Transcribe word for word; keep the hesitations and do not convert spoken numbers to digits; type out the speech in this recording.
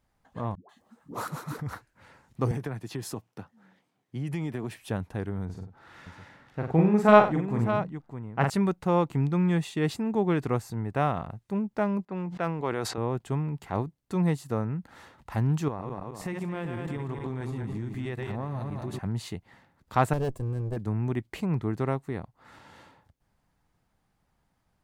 어. 너희들한테 질 수 없다. 이 등이 되고 싶지 않다 이러면서. 자, 공사육구님. 아침부터 김동률 씨의 신곡을 들었습니다. 뚱땅뚱땅거려서 좀 갸우뚱해지던 반주와 세기말 느낌으로 꾸며진 뮤비에 당황하기도 잠시. 가사를 듣는데 눈물이 핑 돌더라고요.